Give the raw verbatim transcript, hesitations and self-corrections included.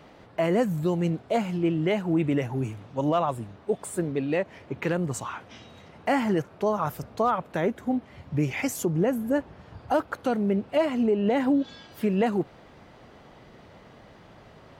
ألذ من أهل اللهو بلهوهم. والله العظيم أقسم بالله الكلام ده صح. أهل الطاعة في الطاعة بتاعتهم بيحسوا بلذة أكتر من أهل اللهو في اللهو.